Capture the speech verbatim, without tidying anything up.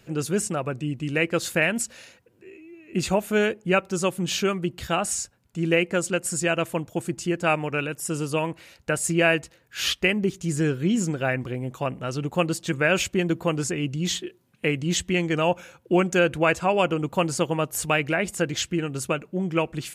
das wissen, aber die, die Lakers-Fans, ich hoffe, ihr habt es auf dem Schirm, wie krass die Lakers letztes Jahr davon profitiert haben oder letzte Saison, dass sie halt ständig diese Riesen reinbringen konnten. Also du konntest JaVale spielen, du konntest A D A D spielen, genau, und äh, Dwight Howard, und du konntest auch immer zwei gleichzeitig spielen und das war halt unglaublich